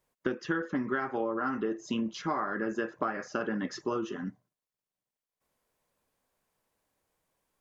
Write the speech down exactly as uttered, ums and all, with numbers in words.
The turf and gravel around it seemed charred as if by a sudden explosion.